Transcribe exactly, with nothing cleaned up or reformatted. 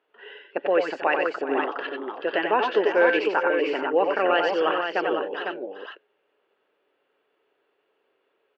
ja poissa paikkakunnalta, joten vastuu Birdistä oli sen vuokralaisilla ja muulla.